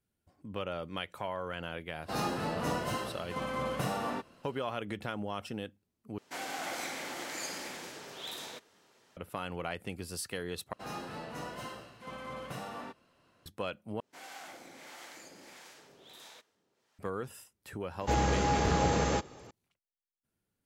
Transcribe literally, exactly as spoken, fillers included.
but uh, my car ran out of gas. So I hope you all had a good time watching it. To find what I think is the scariest part. But one birth to a healthy baby girl